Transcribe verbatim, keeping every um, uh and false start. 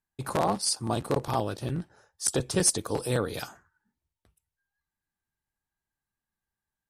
Waycross Micropolitan Statistical Area.